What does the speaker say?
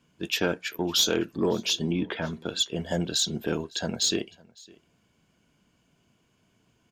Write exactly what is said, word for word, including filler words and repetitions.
The church also launched a new campus in Hendersonville, Tennessee.